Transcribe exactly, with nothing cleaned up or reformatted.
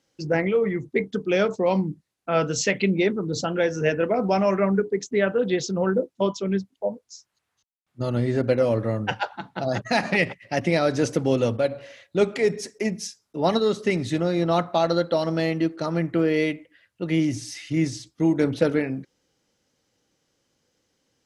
Bangalore. You've picked a player from uh, the second game from the Sunrisers Hyderabad. One all-rounder picks the other. Jason Holder, thoughts on his performance? No, no, he's a better all-rounder. uh, I think I was just a bowler. But look, it's it's one of those things, you know, you're not part of the tournament, you come into it. Look, he's he's proved himself in